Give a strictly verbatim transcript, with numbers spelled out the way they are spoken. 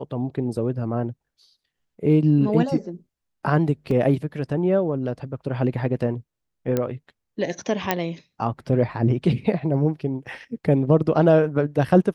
نقطة ممكن نزودها معانا. ايه ال... ما هو انت لازم. عندك اي فكرة تانية ولا تحب اقترح عليكي حاجة تانية؟ ايه رأيك؟ لا، اقترح عليا. اقترح عليكي احنا ممكن، كان برضو انا ب- دخلت في